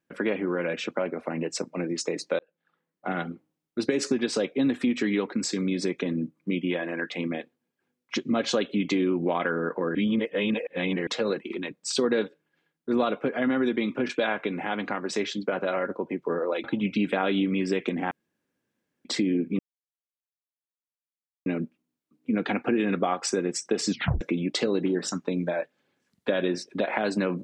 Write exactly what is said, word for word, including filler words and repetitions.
I forget who wrote it. I should probably go find it some, one of these days. But um, it was basically just like, in the future, you'll consume music and media and entertainment much like you do water or a utility. And it's sort of, there's a lot of, I remember there being pushback and having conversations about that article. People were like, could you devalue music and have to, you know, you know, kind of put it in a box that it's, this is like a utility or something that, that is, that has no